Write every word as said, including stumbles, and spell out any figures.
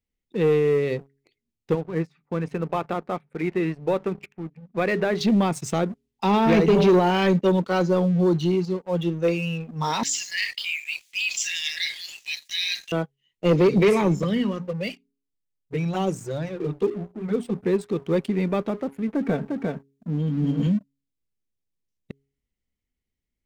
Estão fornecendo batata frita, eles botam, tipo, variedade de massa, sabe? Ah, aí, entendi. Não... Lá, então, no caso, é um rodízio onde vem massa, né? Que vem pizza, batata. É, vem, vem lasanha lá também? Vem lasanha. Eu tô, o meu surpreso que eu tô é que vem batata frita, cara. Tá, cara. Uhum.